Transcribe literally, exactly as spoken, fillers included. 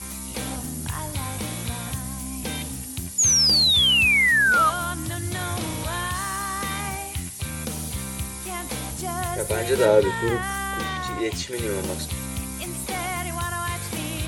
Ya bence de abi grup, grup iletişimini yormak